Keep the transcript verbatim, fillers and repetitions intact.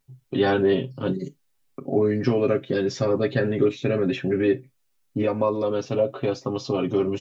Yani hani oyuncu olarak yani sahada kendini gösteremedi. Şimdi bir Yamal'la mesela kıyaslaması var.